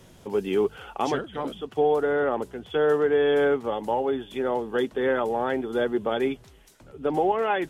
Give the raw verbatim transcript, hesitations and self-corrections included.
with you. I'm sure, a Trump supporter. I'm a conservative. I'm always, you know, right there aligned with everybody. The more I